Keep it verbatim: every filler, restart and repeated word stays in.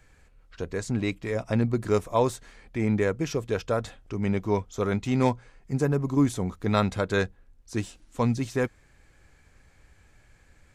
Stattdessen legte er einen Begriff aus, den der Bischof der Stadt, Domenico Sorrentino, in seiner Begrüßung genannt hatte, sich von sich selbst